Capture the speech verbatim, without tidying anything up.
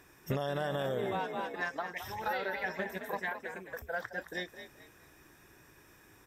नाही नाही नाही